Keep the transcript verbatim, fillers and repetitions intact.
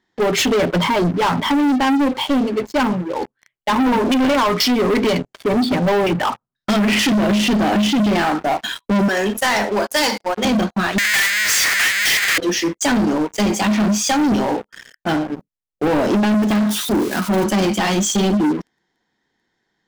我吃的也不太一样，他们一般会配那个酱油，然后那个料汁有一点甜甜的味道。嗯，是的，是的，是这样的。我们在我在国内的话，就是酱油再加上香油，嗯、呃，我一般不加醋，然后再加一些比如